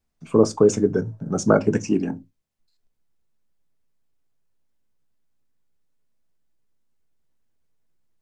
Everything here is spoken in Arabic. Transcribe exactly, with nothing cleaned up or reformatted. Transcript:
فرص كويسه جدا، انا سمعت كده كتير يعني.